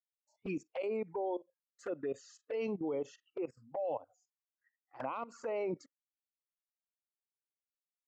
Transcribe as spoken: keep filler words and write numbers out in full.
He's able to distinguish his voice. And I'm saying to